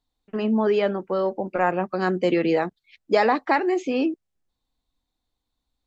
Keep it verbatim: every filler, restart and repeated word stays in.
el mismo día, no puedo comprarlas con anterioridad. Ya las carnes sí.